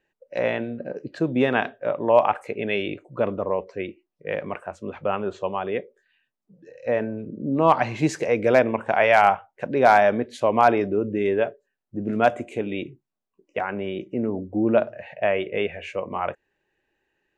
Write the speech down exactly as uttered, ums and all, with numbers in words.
Ethiopiana loo arkay inay ku gardarootay markaas madaxbannaanida Soomaaliya nooca heshiiska ay galeen marka ayaa ka dhigaya mid Soomaaliya doodeeda diplomatically yani inuu guula ay ay hesho maarag